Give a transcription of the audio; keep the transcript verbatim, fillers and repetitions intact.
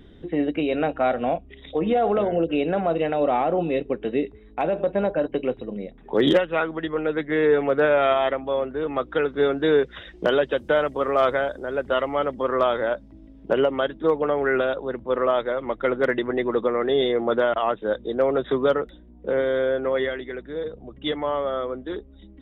செய்ததுக்கு என்ன காரணம், கொய்யாவுல உங்களுக்கு என்ன மாதிரியான ஒரு ஆர்வம் ஏற்பட்டது, அதை பத்தின கருத்துக்களை சொல்லுங்க. கொய்யா சாகுபடி பண்ணதுக்கு முத ஆரம்பம் வந்து மக்களுக்கு வந்து நல்ல சத்தான பொருளாக, நல்ல தரமான பொருளாக, நல்ல மருத்துவ குணம் உள்ள ஒரு பொருளாக மக்களுக்கு ரெடி பண்ணி கொடுக்கணும்னு முத ஆசை. இன்னொன்று சுகர் நோயாளிகளுக்கு முக்கியமாக வந்து